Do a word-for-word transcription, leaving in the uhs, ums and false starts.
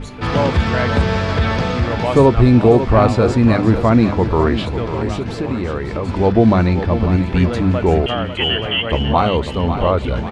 Philippine Gold Processing and Refining Corporation, a subsidiary of global mining company B two Gold, a milestone project.